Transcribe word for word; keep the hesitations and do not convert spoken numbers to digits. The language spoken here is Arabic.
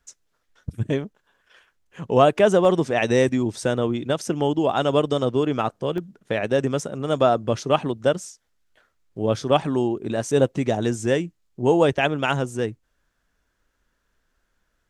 فاهم؟ وهكذا برضو في اعدادي وفي ثانوي نفس الموضوع. انا برضو انا دوري مع الطالب في اعدادي مثلا ان انا ب- بشرح له الدرس، واشرح له الاسئله بتيجي عليه ازاي، وهو يتعامل معاها ازاي.